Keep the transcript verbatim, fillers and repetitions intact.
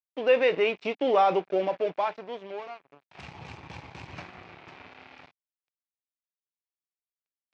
do D V D intitulado Coma por parte dos moradores.